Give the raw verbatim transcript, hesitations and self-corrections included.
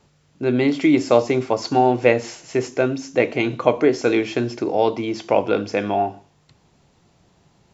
The ministry is sourcing for small vast systems that can incorporate solutions to all these problems and more